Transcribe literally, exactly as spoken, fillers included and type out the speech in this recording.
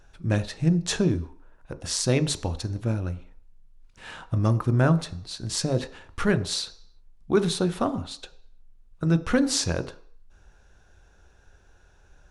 met him too at the same spot in the valley, among the mountains, and said, "Prince, whither so fast?" And the prince said,